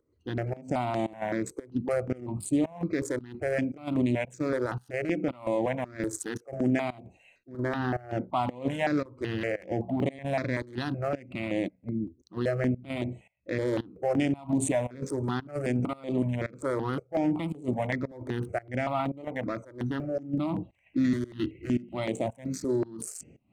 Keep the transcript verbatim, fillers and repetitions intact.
Tenemos a este equipo de producción que se mete dentro del universo de la serie, pero bueno, es, es como una, una parodia a lo que ocurre en la realidad, ¿no? De que mm, obviamente eh, ponen a buceadores humanos dentro del universo de Bob Esponja, se supone como que están grabando lo que pasa en ese mundo y, y pues hacen sus